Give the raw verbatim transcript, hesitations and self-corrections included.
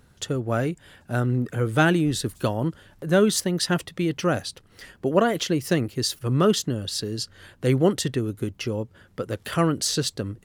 her way, um, her values have gone. Those things have to be addressed. But what I actually think is for most nurses, they want to do a good job, but the current system